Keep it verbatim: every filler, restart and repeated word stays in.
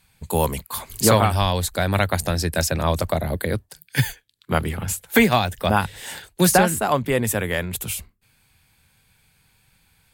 koomikko. Se Joka... on hauska ja mä rakastan sitä sen autokaraoke-juttu. Mä vihaan sitä. Vihaatko? Mä... Tässä on, on pieni Sergei-ennustus.